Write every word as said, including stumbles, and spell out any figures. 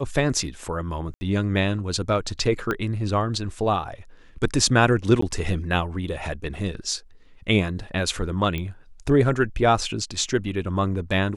fancied for a moment the young man was about to take her in his arms and fly, but this mattered little to him now Rita had been his. And, as for the money, three hundred piastres distributed among the band